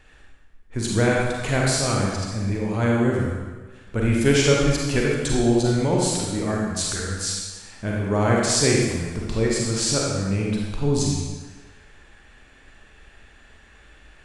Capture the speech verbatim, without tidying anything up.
His raft capsized in the Ohio River, but he fished up his kit of tools and most of the ardent spirits, and arrived safely at the place of a settler named Posey.